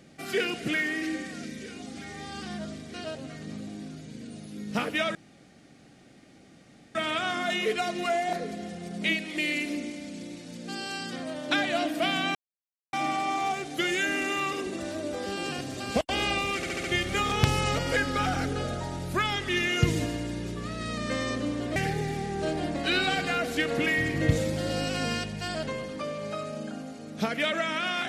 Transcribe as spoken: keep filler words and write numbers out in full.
You please. Have your right of way in me. I have found to you. Holding nothing back from you. Lord, as you please. Have your right.